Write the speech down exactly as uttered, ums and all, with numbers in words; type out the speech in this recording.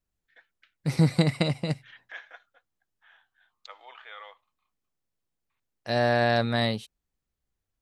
طب قول خيارات. آه ماشي.